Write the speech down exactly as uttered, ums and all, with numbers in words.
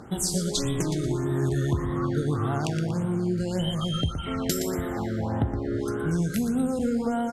서지르려 하는데 누구를